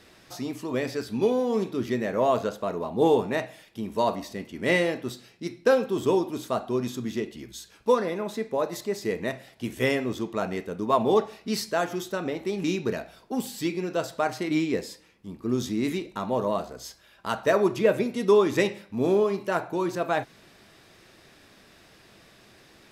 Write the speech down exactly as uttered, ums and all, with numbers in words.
Influências muito generosas para o amor, né? Que envolve sentimentos e tantos outros fatores subjetivos. Porém, não se pode esquecer, né? Que Vênus, o planeta do amor, está justamente em Libra, o signo das parcerias, inclusive amorosas. Até o dia vinte e dois, hein? Muita coisa vai